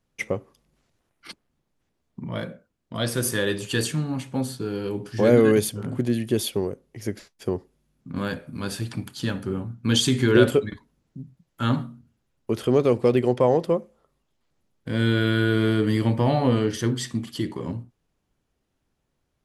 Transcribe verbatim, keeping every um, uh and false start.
Je sais pas. Ouais. Ouais, ça, c'est à l'éducation, hein, je pense, euh, au plus Ouais, jeune ouais, ouais, âge. c'est euh. beaucoup d'éducation, ouais, exactement. Ouais, moi, c'est compliqué un peu, hein. Moi, je sais que Et là, pour autre... mes- hein? autrement, t'as encore des grands-parents, toi? Euh, mes grands-parents, euh, je t'avoue que c'est compliqué, quoi, hein.